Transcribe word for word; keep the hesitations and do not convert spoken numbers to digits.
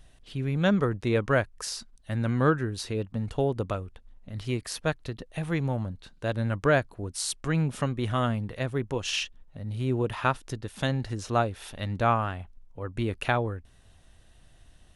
He remembered the Abreks and the murders he had been told about, and he expected every moment that an Abrek would spring from behind every bush, and he would have to defend his life and die, or be a coward.